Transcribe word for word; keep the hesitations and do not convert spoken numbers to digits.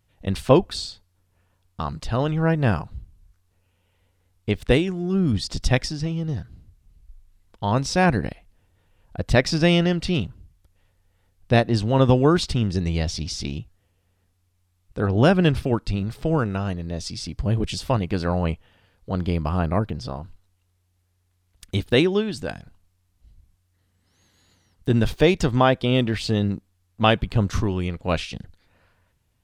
And folks, I'm telling you right now, if they lose to Texas A and M on Saturday, a Texas A and M team that is one of the worst teams in the S E C, they're eleven and fourteen, four and nine in S E C play, which is funny because they're only one game behind Arkansas. If they lose that, then the fate of Mike Anderson might become truly in question.